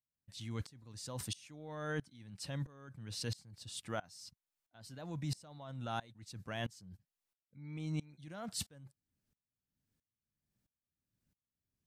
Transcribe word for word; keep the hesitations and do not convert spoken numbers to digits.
You are typically self-assured, even-tempered, and resistant to stress. Uh, so that would be someone like Richard Branson, meaning you don't spend